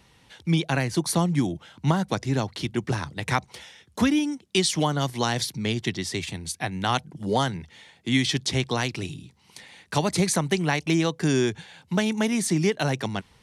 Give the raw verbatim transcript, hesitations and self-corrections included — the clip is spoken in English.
มีอะไรซุกซ่อนอยู่มากกว่าที่เราคิดหรือเปล่านะครับ Quitting is one of life's major decisions and not one you should take lightly คำว่า take something lightly ก็คือไม่ไม่ได้ซีเรียสอะไรกับมัน